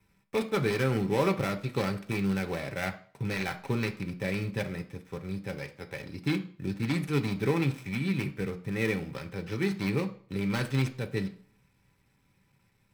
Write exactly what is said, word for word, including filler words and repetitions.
possono avere un ruolo pratico anche in una guerra, come la connettività internet fornita dai satelliti, l'utilizzo di droni civili per ottenere un vantaggio visivo, le immagini satellitari